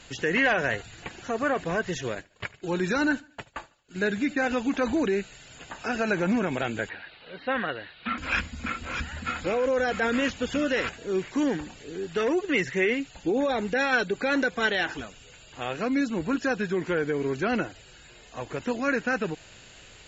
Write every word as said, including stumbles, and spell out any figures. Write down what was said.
مشتری راغی خبره پاتې شوه. ولي جانه لرګي کې هغه غوټه ګورې هغه لږه نوره مرنده کړه. سمه ده. وروره دا میز په څو دی؟ کوم د اوږد میز ښیي؟ هو همدا دوکان دپاره یې اخلم. هغه میز مو بل چا ته جوړ کړی دی ورور جانه او که ته غواړې تا ته